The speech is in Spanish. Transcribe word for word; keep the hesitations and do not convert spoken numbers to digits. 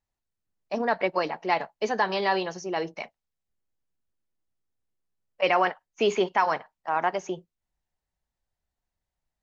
Es una precuela, claro. Esa también la vi, no sé si la viste. Pero bueno, sí, sí, está buena. La verdad que sí.